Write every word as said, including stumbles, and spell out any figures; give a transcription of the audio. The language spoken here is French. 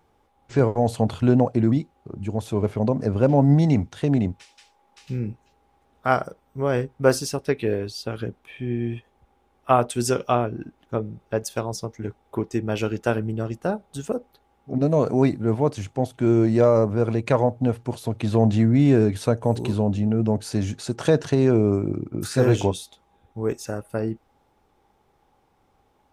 différence entre le non et le oui euh, durant ce référendum est vraiment minime, très minime. Hmm. Ah, ouais. Ben, c'est certain que ça aurait pu... Ah, tu veux dire, ah, comme la différence entre le côté majoritaire et minoritaire du vote? Non, non, oui, le vote, je pense qu'il y a vers les quarante-neuf pour cent qu'ils ont dit oui, euh, cinquante Oh, qu'ils ont dit non, donc c'est ju- c'est très, très euh, très serré, quoi. juste. Oui, ça a failli